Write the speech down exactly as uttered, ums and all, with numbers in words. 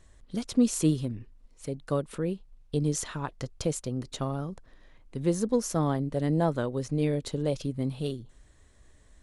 "Let me see him," said Godfrey, in his heart detesting the child, the visible sign that another was nearer to Letty than he.